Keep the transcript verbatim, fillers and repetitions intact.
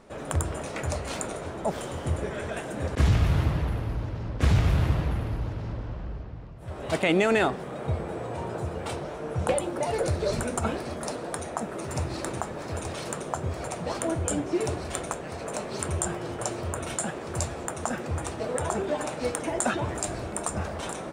Okay, nil nil. Getting better, don't you think? That one in two. The round back, your ten shots.